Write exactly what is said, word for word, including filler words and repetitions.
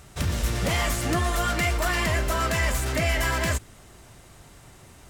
Desnudo mi cuerpo, vestida de